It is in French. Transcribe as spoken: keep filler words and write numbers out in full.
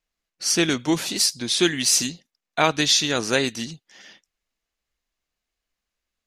C'est le beau-fils de celui-ci, Ardeshir Zaidi.